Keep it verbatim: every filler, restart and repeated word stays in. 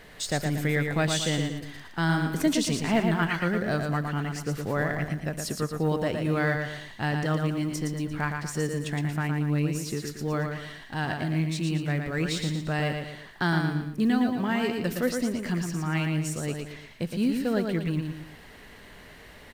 Stephanie, for your question. Um, it's interesting. I have not heard of Marconics before. I think that's super cool that you are uh, delving into new practices and trying to find new ways to explore uh, energy and vibration. But um, you know, my the first thing that comes to mind is like if you feel like you're being